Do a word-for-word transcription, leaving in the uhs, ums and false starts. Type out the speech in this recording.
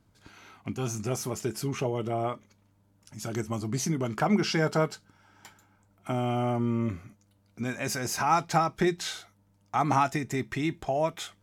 Und das ist das, was der Zuschauer da, ich sage jetzt mal, so ein bisschen über den Kamm geschert hat. Ähm, einen S S H-Tar-Pit am H T T P-Port